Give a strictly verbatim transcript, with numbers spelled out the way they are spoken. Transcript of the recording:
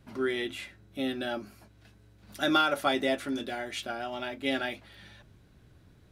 bridge, and um, I modified that from the Dyer style. And again, I